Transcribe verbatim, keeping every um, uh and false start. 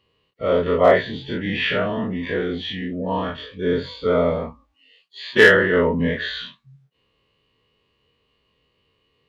uh, devices to be shown, because you want this uh, stereo mix.